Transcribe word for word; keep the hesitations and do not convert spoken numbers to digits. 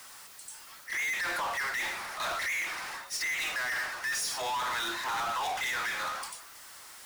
Radial Computing agreed, stating that this war will have no clear winner.